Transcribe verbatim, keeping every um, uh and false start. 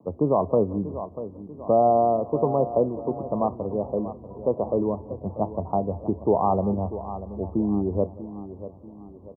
ركزوا على الفايف جي. فصوت المايك حلو، صوت السماعه الخارجيه حلو، الشاشه حلوه بس مش احسن حاجه، في سوق اعلى منها وفي هرتز